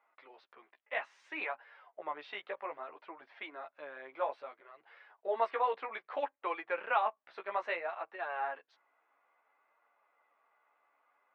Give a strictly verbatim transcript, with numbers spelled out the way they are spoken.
lås punkt se om man vill kika på de här otroligt fina eh, glasögonen. Och om man ska vara otroligt kort och lite rapp så kan man säga att det är